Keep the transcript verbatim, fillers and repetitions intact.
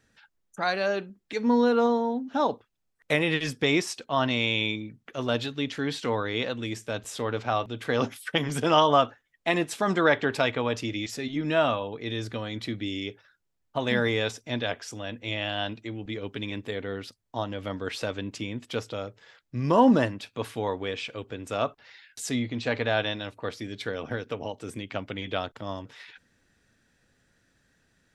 try to give him a little help. And it is based on a allegedly true story. At least that's sort of how the trailer frames it all up. And it's from director Taika Waititi. So you know it is going to be hilarious and excellent. And it will be opening in theaters on November seventeenth, just a moment before Wish opens up. So you can check it out and, of course, see the trailer at the walt disney company dot com.